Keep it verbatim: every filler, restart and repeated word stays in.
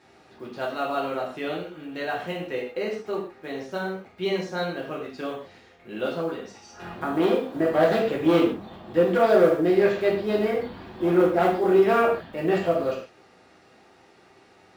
Escuchar la valoración de la gente. Esto pensan, piensan, mejor dicho, los abulenses. A mí me parece que bien, dentro de los medios que tiene y lo que ha ocurrido en estos dos.